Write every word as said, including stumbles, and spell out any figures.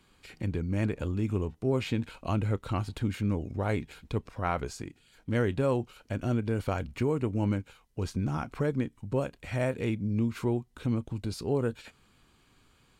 and demanded a legal abortion under her constitutional right to privacy. Mary Doe, an unidentified Georgia woman, was not pregnant but had a neutral chemical disorder